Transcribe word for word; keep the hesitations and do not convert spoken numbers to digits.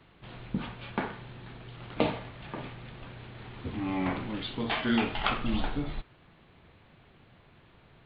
Uh, we're supposed to do something like this.